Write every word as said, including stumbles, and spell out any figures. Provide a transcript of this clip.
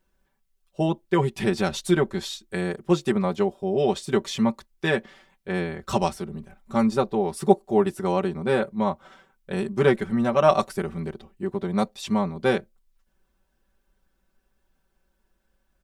放っておいて、じゃあ出力し、えー、ポジティブな情報を出力しまくって、えー、カバーするみたいな感じだとすごく効率が悪いので、まあえー、ブレーキを踏みながらアクセルを踏んでるということになってしまうので、